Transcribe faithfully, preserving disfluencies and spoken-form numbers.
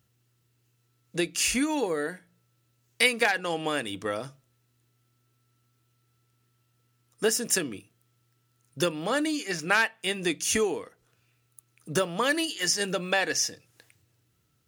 The Cure ain't got no money, bruh. Listen to me. The money is not in the Cure. The money is in the medicine.